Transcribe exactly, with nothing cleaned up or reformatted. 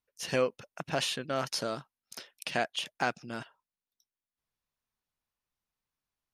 to help Appassionata catch Abner.